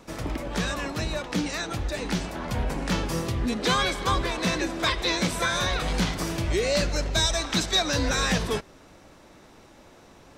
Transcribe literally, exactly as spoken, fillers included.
Everybody just feeling life.